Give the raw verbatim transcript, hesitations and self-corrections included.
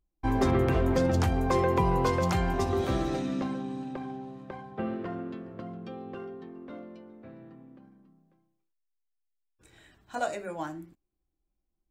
Hello everyone.